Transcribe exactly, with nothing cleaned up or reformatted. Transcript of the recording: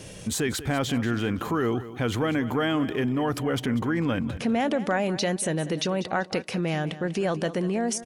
six passengers and crew, has run aground in northwestern Greenland. Commander Brian Jensen of the Joint Arctic Command revealed that the nearest